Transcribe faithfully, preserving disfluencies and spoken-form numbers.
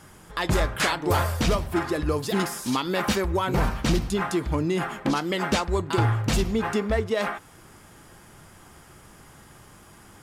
I get cradwa, love is your love this. My men fe one, me tinti honey, my men that would do. Timmy Dimeye.